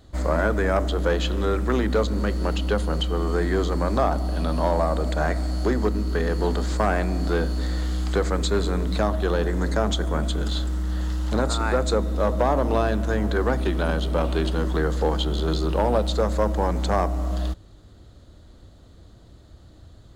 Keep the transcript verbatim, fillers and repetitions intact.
I had the observation that it really doesn't make much difference whether they use them or not in an all-out attack. We wouldn't be able to find the differences in calculating the consequences. And that's right. that's a, a bottom line thing to recognize about these nuclear forces, is that all that stuff up on top